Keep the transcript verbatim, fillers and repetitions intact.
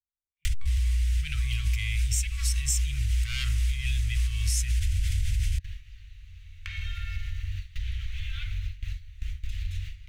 Bueno, y lo que hicimos es invocar el método set.